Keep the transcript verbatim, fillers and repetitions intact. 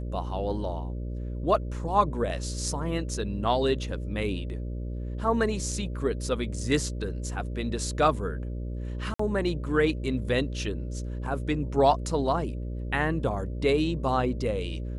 Baha'u'llah. What progress science and knowledge have made. How many secrets of existence have been discovered. How many great inventions have been brought to light and are day by day